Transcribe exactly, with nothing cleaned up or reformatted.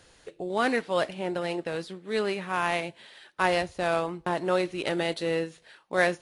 wonderful at handling those really high I S O uh, noisy images, whereas